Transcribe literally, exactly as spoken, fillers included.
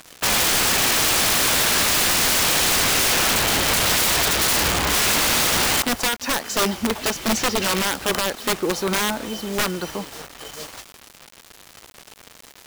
That's our taxi. We've just been sitting on that for about three quarters of an hour. It was wonderful.